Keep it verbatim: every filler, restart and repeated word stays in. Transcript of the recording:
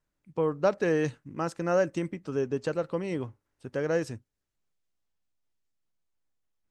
por darte más que nada el tiempito de, de charlar conmigo. Se te agradece.